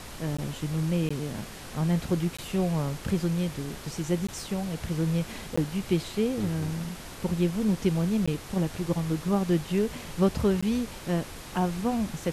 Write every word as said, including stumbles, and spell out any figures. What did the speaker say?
Euh, j'ai nommé euh, en introduction euh, prisonnier de, de ces addictions et prisonnier euh, du péché. Euh, pourriez-vous nous témoigner, mais pour la plus grande gloire de Dieu, votre vie euh, avant cette